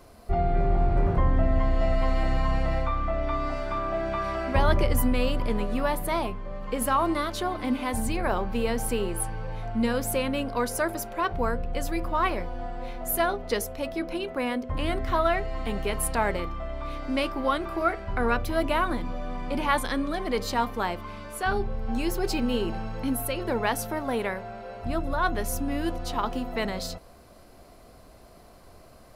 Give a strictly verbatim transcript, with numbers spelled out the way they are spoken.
Relica is made in the U S A, is all natural and has zero V O Cs. No sanding or surface prep work is required. So just pick your paint brand and color and get started. Make one quart or up to a gallon. It has unlimited shelf life, so use what you need and save the rest for later. You'll love the smooth, chalky finish.